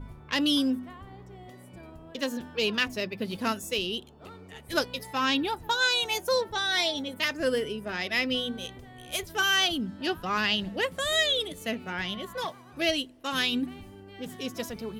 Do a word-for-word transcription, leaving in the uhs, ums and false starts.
I mean, it doesn't really matter because you can't see. Look, it's fine. You're fine. It's all fine. It's absolutely fine. I mean, it, it's fine. You're fine. We're fine. It's so fine. It's not really fine. It's, it's just until we